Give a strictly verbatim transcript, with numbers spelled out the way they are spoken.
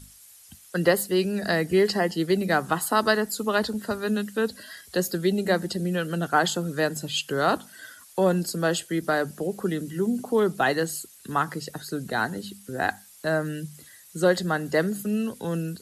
Und deswegen äh, gilt halt, je weniger Wasser bei der Zubereitung verwendet wird, desto weniger Vitamine und Mineralstoffe werden zerstört. Und zum Beispiel bei Brokkoli und Blumenkohl, beides mag ich absolut gar nicht, ähm, sollte man dämpfen und